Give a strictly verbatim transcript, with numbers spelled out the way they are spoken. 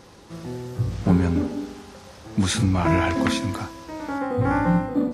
오면 무슨 말을 할 것인가?